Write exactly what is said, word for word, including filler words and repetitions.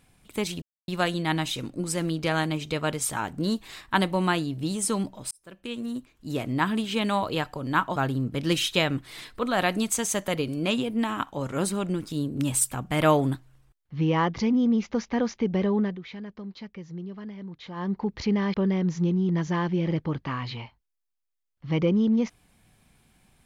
kteří bývají na našem území déle než devadesát dní anebo mají vízum o strpění, je nahlíženo jako na trvalým bydlištěm. Podle radnice se tedy nejedná o rozhodnutí města Beroun. Vyjádření místostarosty Berouna Dušana Tomča ke zmiňovanému článku přináší plném znění na závěr reportáže. Vedení města